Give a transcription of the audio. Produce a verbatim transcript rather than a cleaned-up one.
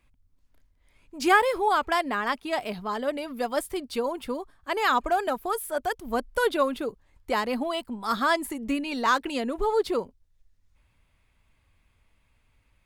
જ્યારે હું આપણા નાણાકીય અહેવાલોને વ્યવસ્થિત જોઉં છું અને આપણો નફો સતત વધતો જોઉં છું, ત્યારે હું એક મહાન સિદ્ધિની લાગણી અનુભવું છું.